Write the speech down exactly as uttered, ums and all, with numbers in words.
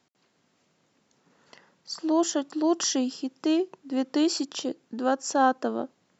слушать лучшие хиты две тысячи двадцатого